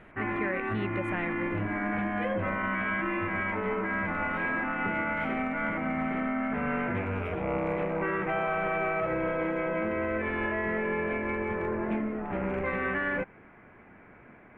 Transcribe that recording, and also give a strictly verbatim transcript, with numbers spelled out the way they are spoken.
Accurate heaved a sigh of relief.